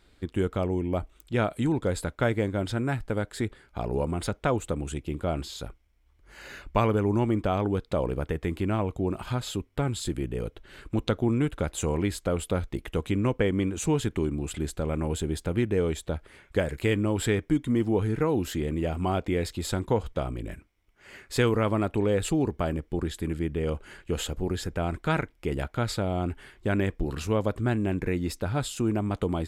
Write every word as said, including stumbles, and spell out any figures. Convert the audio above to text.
työkaluilla ja julkaista kaiken kansan nähtäväksi haluamansa taustamusiikin kanssa. Palvelun ominta aluetta olivat etenkin alkuun hassut tanssivideot, mutta kun nyt katsoo listausta TikTokin nopeimmin suosituimmuuslistalla nousevista videoista, kärkeen nousee pygmivuohi Rousien ja maatiaiskissan kohtaaminen. Seuraavana tulee suurpainepuristin video, jossa puristetaan karkkeja kasaan ja ne pursuavat männänreijistä hassuina matomaisina